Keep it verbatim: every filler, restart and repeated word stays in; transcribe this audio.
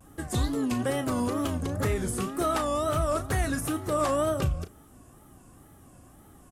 తెలుసుకో తెలుసుకో